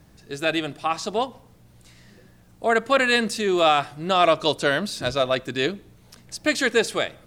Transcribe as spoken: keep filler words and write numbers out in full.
Is that even possible? Or to put it into uh, nautical terms, as I like to do, let's picture it this way.